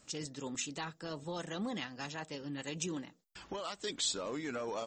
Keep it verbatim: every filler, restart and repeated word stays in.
acest drum și dacă vor rămâne angajate în regiune. Well, I think so. You know, uh...